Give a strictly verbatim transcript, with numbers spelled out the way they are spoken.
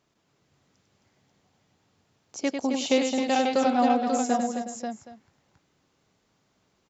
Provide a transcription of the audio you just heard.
Текущая температура на улице.